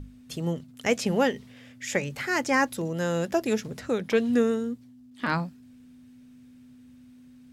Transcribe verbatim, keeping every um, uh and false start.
题目，来请问水獭家族呢到底有什么特征呢？好。